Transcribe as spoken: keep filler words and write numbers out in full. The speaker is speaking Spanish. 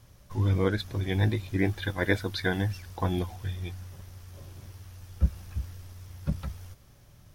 Los jugadores podrán elegir entre varias opciones cuando jueguen.